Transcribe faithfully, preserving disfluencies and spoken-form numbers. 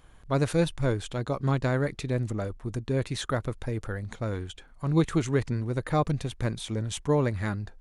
By the first post I got my directed envelope with a dirty scrap of paper enclosed, on which was written with a carpenter's pencil in a sprawling hand,